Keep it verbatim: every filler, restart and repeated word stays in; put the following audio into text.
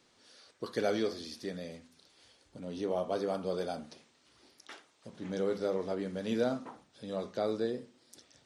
pues que la diócesis tiene, bueno, lleva, va llevando adelante. Lo primero es daros la bienvenida, señor alcalde,